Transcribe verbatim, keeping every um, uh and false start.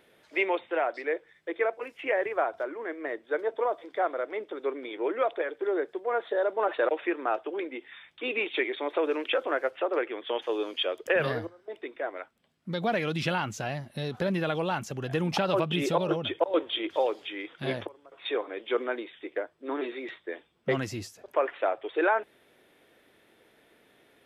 dimostrabile è che la polizia è arrivata all'una e mezza, mi ha trovato in camera mentre dormivo, lui ha aperto e gli ho detto buonasera, buonasera, ho firmato. Quindi chi dice che sono stato denunciato è una cazzata, perché non sono stato denunciato, ero eh. regolarmente in camera. Beh, guarda che lo dice l'Ansa, eh? eh prenditela con l'Ansa pure, denunciato oggi, Fabrizio Corona. Oggi, oggi, oggi eh. l'informazione giornalistica non esiste. Non è esiste. Falsato. Se l'Ansa